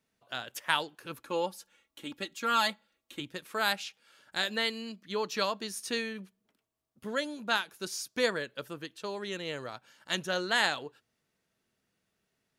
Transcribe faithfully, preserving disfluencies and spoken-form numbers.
uh, talc, of course. Keep it dry, keep it fresh. And then your job is to bring back the spirit of the Victorian era and allow